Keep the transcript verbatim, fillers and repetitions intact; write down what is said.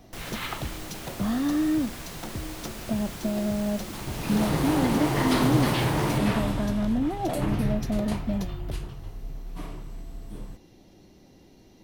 Wah, dapat biasanya ada ini untuk tanamannya nggak ini dinosaurusnya.